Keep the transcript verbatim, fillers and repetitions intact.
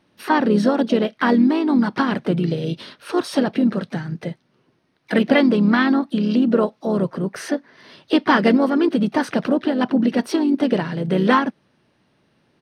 far risorgere almeno una parte di lei, forse la più importante. Riprende in mano il libro Horcrux e paga nuovamente di tasca propria la pubblicazione integrale dell'arte